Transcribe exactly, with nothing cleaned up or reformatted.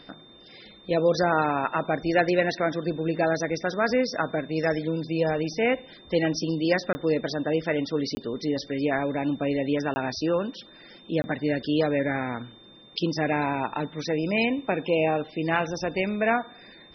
Llavors, a, a partir de divendres que van sortir publicades aquestes bases, a partir de dilluns dia disset, tenen cinc dies per poder presentar diferents sol·licituds i després hi haurà un parell de dies d'al·legacions i a partir d'aquí a veure quin serà el procediment, perquè al finals de setembre